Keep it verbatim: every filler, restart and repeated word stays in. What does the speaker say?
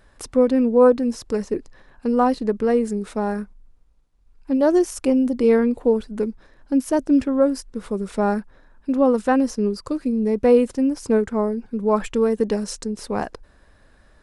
brought in wood and split it, and lighted a blazing fire. And others skinned the deer and quartered them, and set them to roast before the fire, and while the venison was cooking they bathed in the snow torrent and washed away the dust and sweat.